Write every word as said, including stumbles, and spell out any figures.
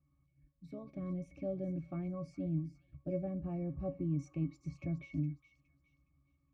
Zoltan is killed in the final scene, but a vampire puppy escapes destruction.